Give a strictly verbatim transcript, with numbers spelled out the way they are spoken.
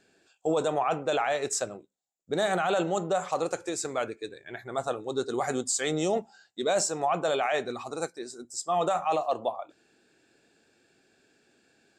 هو ده معدل عائد سنوي. بناء على المده حضرتك تقسم بعد كده، يعني احنا مثلا مده ال واحد وتسعين يوم يبقى اقسم معدل العائد اللي حضرتك تسمعه ده على أربعة.